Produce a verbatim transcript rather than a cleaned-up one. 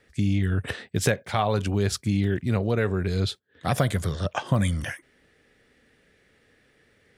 or it's that college whiskey or, you know, whatever it is. I think if it's a hunting